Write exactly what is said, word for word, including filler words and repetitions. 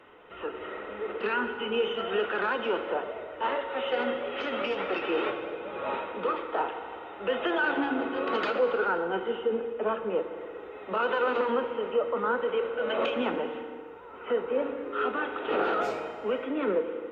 Трансденешнизвлека радиосы әрқашан сізбен бірге. Достар, біздің арнамызды тыңдап отырғаныңыз үшін рахмет. Бағдарламамыз сізге ұнады деп үміттенеміз. Сізден хабар күтеміз, өтінеміз.